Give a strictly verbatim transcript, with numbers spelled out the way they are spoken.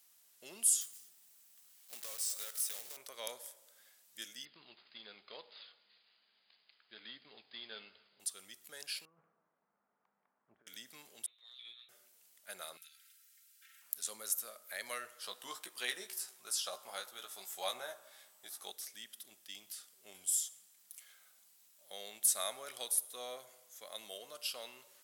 uns und als Reaktion dann darauf, wir lieben und dienen Gott, wir lieben und dienen unseren Mitmenschen und wir lieben und einander. Das haben wir jetzt einmal schon durchgepredigt und jetzt starten wir heute wieder von vorne mit Gott liebt und dient uns. Und Samuel hat da vor einem Monat schon